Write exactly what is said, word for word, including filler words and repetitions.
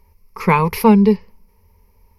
crowdfunde